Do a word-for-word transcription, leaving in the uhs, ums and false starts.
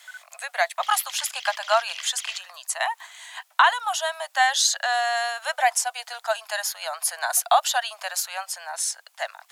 wybrać po prostu wszystkie kategorie i wszystkie dzielnice, ale możemy też wybrać sobie tylko interesujący nas obszar i interesujący nas temat.